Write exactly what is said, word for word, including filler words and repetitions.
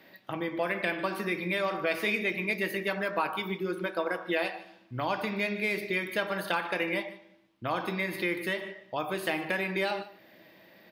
हम important temples ही देखेंगे और वैसे ही देखेंगे जैसे कि हमने बाकी वीडियोस में कवर अप किया है। नॉर्थ इंडियन के स्टेट से अपन स्टार्ट करेंगे, नॉर्थ इंडियन स्टेट से, और फिर सेंटर इंडिया,